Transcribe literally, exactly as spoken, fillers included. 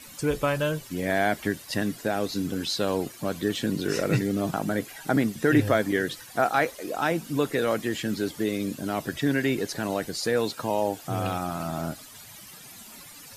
to it by now? Yeah, after ten thousand or so auditions, or I don't even know how many. I mean, thirty-five yeah. years. Uh, I I look at auditions as being an opportunity. It's kind of like a sales call. Yeah. Uh,